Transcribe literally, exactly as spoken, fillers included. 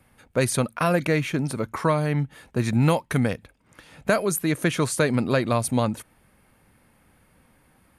based on allegations of a crime they did not commit. That was the official statement late last month.